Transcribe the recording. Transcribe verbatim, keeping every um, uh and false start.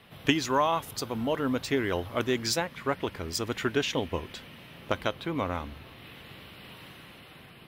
These rafts of a modern material are the exact replicas of a traditional boat, the katamaran.